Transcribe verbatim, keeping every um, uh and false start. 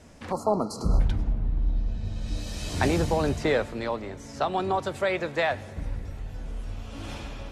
performance tonight. I need a volunteer from the audience. Someone not afraid of death.